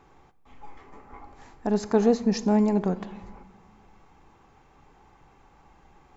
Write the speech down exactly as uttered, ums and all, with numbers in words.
расскажи смешной анекдот